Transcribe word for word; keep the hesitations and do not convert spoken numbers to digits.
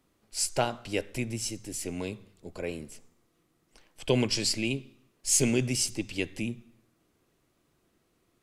ста п'ятдесяти семи українцям, в тому числі семидесяти п'яти